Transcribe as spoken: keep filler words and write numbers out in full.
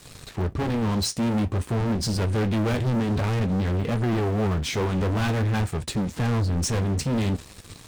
for putting on steamy performances of their duet hymn and I at nearly every award show in the latter half of two thousand seventeen and